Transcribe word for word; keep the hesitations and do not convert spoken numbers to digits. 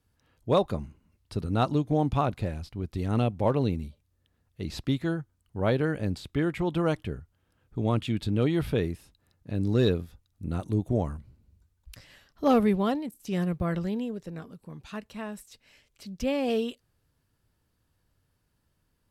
Welcome to the Not Lukewarm Podcast with Diana Bartolini, a speaker, writer, and spiritual director who wants you to know your faith and live not lukewarm. Hello, everyone. It's Diana Bartolini with the Not Lukewarm Podcast. Today,